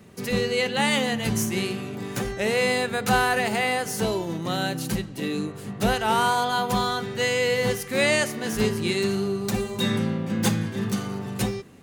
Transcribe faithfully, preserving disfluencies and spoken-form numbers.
To the Atlantic Sea, everybody has so much to do, but all I want this Christmas is you.